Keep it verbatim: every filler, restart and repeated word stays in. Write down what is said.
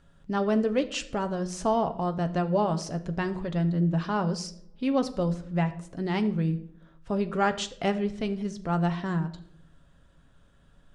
Now when the rich brother saw all that there was at the banquet and in the house, he was both vexed and angry, for he grudged everything his brother had.